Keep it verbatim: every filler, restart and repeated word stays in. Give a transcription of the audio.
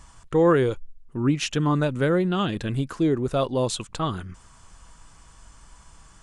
Doria reached him on that very night, and he cleared without loss of time.